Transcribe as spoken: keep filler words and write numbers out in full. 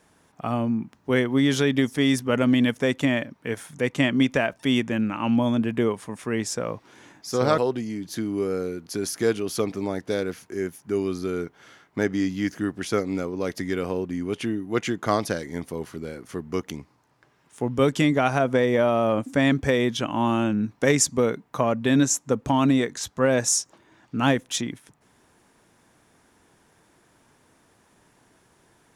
Um, we we usually do fees, but I mean, if they can't if they can't meet that fee, then I'm willing to do it for free. So, so, so how hold are you to uh, to schedule something like that? If if there was a maybe a youth group or something that would like to get a hold of you, what's your what's your contact info for that for booking? For booking, I have a uh, fan page on Facebook called Dennis the Pawnee Express Knife Chief.